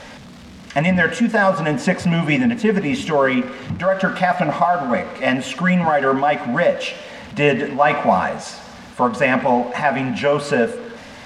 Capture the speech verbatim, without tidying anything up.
And in their two thousand six movie, The Nativity Story, director Catherine Hardwicke and screenwriter Mike Rich did likewise. For example, having Joseph